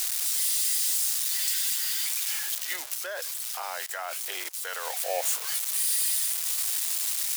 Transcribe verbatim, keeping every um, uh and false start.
You bet I got a better offer.